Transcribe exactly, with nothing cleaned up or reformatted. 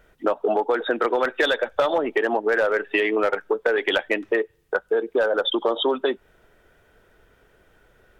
nos convocó el centro comercial, acá estamos y queremos ver a ver si hay una respuesta de que la gente se acerque, haga la, su consulta y